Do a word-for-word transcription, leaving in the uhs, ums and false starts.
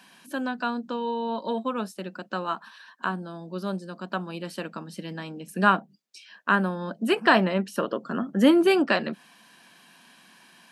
そのアカウントをフォローしてる方は、あの、ご存知の方もいらっしゃるかもしれないんですが、あの、前回のエピソードかな？前々回の